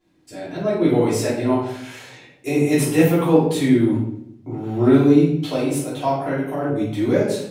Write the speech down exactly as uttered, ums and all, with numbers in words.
And like we've always said, you know, it's difficult to really place a top credit card. We do it,